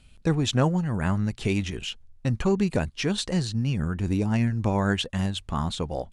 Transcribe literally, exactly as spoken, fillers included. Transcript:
There was no one around the cages, and Toby got just as near to the iron bars as possible.